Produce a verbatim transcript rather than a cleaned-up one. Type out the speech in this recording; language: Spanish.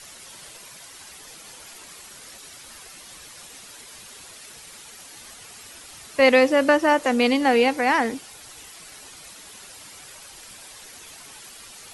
Pero esa es basada también en la vida real.